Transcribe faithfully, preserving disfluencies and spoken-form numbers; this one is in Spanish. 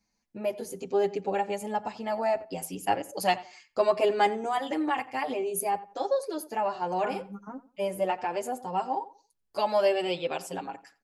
meto este tipo de tipografías en la página web y así, ¿sabes? O sea, como que el manual de marca le dice a todos los trabajadores, Ajá. desde la cabeza hasta abajo, cómo debe de llevarse la marca.